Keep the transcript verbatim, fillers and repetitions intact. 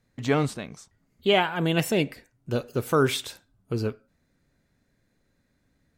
Jones things. Yeah, I mean, I think the the first was it